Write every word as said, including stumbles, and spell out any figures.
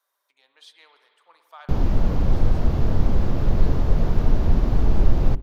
Again, Michigan within twenty-five.